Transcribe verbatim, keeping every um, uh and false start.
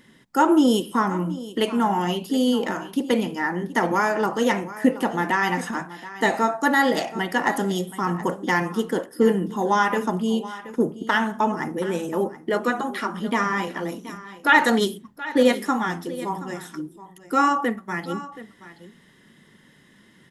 ก็มีความเล็กน้อยที่เอ่อที่เป็นอย่างนั้นแต่ว่าเราก็ยังคึดกลับมาได้นะคะแต่ก็ก็นั่นแหละมันก็อาจจะมีความกดดันที่เกิดขึ้นเพราะว่าด้วยความที่ถูกตั้งเป้าหมายไว้แล้วแล้วก็ต้องทำให้ได้อะไรอย่างเงี้ยก็อาจจะมีเครียดเข้ามาเกี่ยวข้องด้วยค่ะก็เป็นประมาณนี้